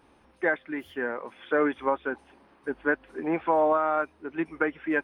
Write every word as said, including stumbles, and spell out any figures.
kerstliedje of zoiets was het. Het werd in ieder geval, uh, dat liep een beetje via